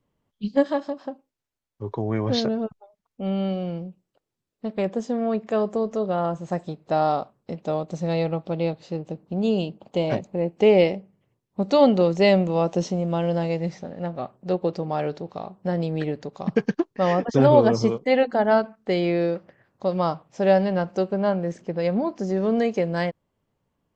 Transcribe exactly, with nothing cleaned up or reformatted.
僕思いました。なるほど。うん。なんか私も一回弟が、さっき言った、えっと、私がヨーロッパ留学してる時に来はい。てくれて、ほとんど全部私に丸投げでしたね。なんか、どこ泊まるとか、何見るとか。まあ私なるほど、の方が知っなるほど。てるからっていう、こうまあ、それはね、納得なんですけど、いや、もっと自分の意見ない